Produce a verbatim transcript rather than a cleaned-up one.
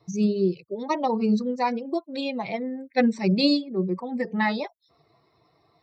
Gì cũng bắt đầu hình dung ra những bước đi mà em cần phải đi đối với công việc này á.